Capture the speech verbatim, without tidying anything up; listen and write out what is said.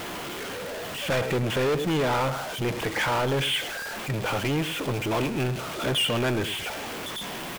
Seit demselben Jahr lebte Kalisch in Paris und London als Journalist.